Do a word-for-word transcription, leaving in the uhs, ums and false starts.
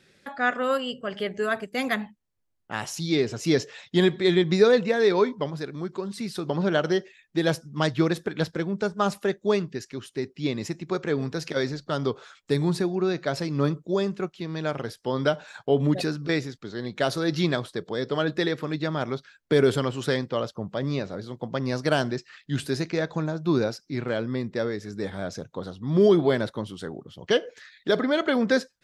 carro y cualquier duda que tengan. Así es, así es. Y en el, en el video del día de hoy vamos a ser muy concisos, vamos a hablar de, de las mayores, las preguntas más frecuentes que usted tiene, ese tipo de preguntas que a veces cuando tengo un seguro de casa y no encuentro quien me las responda, o muchas veces, pues en el caso de Gina, usted puede tomar el teléfono y llamarlos, pero eso no sucede en todas las compañías, a veces son compañías grandes y usted se queda con las dudas y realmente a veces deja de hacer cosas muy buenas con sus seguros, ¿ok? Y la primera pregunta es,